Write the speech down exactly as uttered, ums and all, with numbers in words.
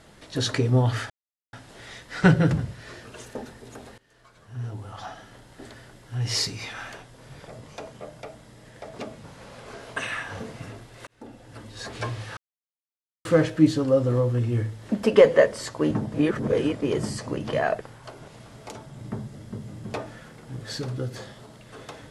Just came off. Oh well. Let's see. Just fresh piece of leather over here. To get that squeak, your baby is squeak out. Except that